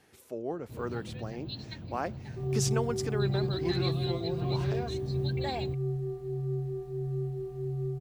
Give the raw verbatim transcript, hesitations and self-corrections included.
Four to further explain why, because no one's going to remember either the four or the why.